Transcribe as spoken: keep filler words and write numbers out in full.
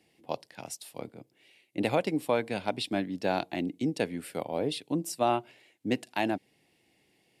Podcast-Folge. In der heutigen Folge habe ich mal wieder ein Interview für euch und zwar mit einer